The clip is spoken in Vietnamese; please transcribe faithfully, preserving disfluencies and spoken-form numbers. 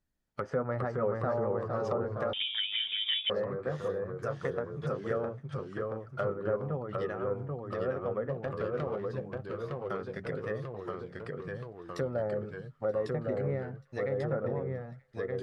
hồi xưa mày hay ngồi sau ngồi sau sau lưng tao để xong cái tao cũng thử vô thử vô ừ lớn rồi gì đó lớn rồi nhớ còn mấy lần tao nhớ rồi mấy lần tao nhớ rồi cái kiểu thế cái kiểu thế chung là vào đây chắc thì nghe dễ cái nhất là đúng không dễ cái